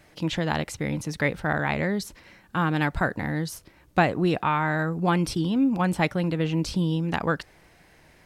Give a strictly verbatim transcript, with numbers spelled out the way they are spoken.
making sure that experience is great for our riders um, and our partners. But we are one team, one cycling division team that works